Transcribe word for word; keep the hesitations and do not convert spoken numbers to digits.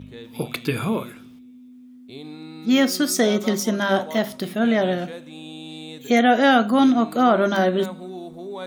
och de hör. Jesus säger till sina efterföljare: era ögon och öron är vid